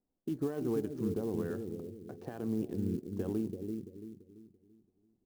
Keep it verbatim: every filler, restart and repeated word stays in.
He graduated from Delaware Academy in Delhi.